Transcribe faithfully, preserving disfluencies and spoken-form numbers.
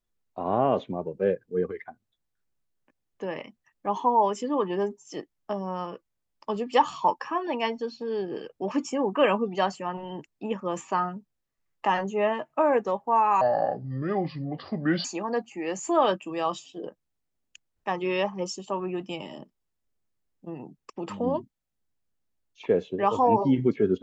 啊，数码宝贝我也会看。对，然后其实我觉得这呃，我觉得比较好看的应该就是我会，其实我个人会比较喜欢一和三，感觉二的话啊，没有什么特别喜欢的角色，主要是感觉还是稍微有点嗯普通。嗯，确实，然后我感觉第一部确实是。